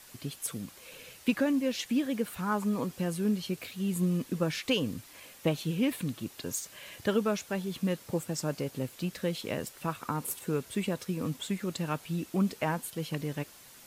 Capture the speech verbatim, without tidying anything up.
dich zu. Wie können wir schwierige Phasen und persönliche Krisen überstehen? Welche Hilfen gibt es? Darüber spreche ich mit Professor Detlef Dietrich. Er ist Facharzt für Psychiatrie und Psychotherapie und ärztlicher Direkt-